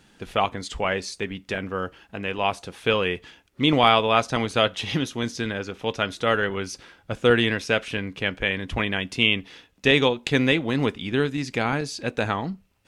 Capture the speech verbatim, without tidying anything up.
the Falcons twice. They beat Denver, and they lost to Philly. Meanwhile, the last time we saw Jameis Winston as a full-time starter, it was a thirty-interception campaign in twenty nineteen. Daigle, can they win with either of these guys at the helm?